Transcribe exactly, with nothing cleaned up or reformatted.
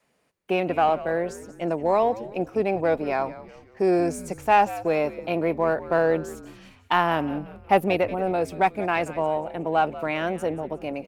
game developers in the world, including Rovio, whose success with Angry Birds um, has made it one of the most recognizable and beloved brands in mobile gaming